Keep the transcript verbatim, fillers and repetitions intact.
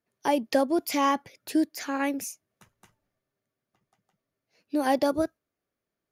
I double tap two times. No, I double